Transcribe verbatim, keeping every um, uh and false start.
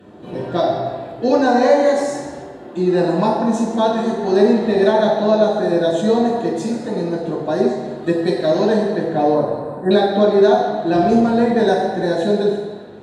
Una de ellas y de las más principales es poder integrar a todas las federaciones que existen en nuestro país de pescadores y pescadoras. En la actualidad, la misma ley de la creación del